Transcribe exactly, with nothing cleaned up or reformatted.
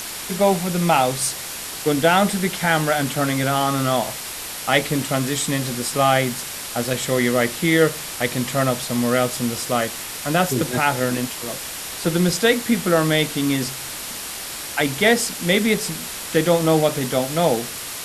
to go for the mouse, going down to the camera and turning it on and off. I can transition into the slides as I show you right here. I can turn up somewhere else in the slide, and that's the pattern interrupt. So the mistake people are making is, I guess maybe it's they don't know what they don't know.